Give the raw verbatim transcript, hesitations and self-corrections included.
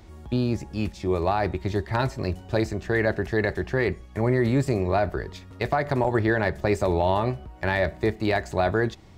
Bees eat you alive because you're constantly placing trade after trade after trade. And when you're using leverage, if I come over here and I place a long and I have fifty X leverage,